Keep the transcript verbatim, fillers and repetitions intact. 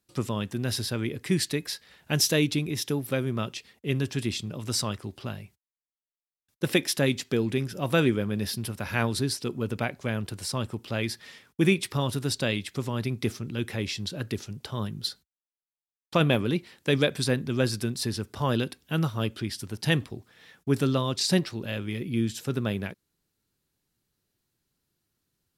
provide the necessary acoustics, and staging is still very much in the tradition of the cycle play. The fixed stage buildings are very reminiscent of the houses that were the background to the cycle plays, with each part of the stage providing different locations at different times. Primarily, they represent the residences of Pilate and the High Priest of the Temple, with the large central area used for the main act.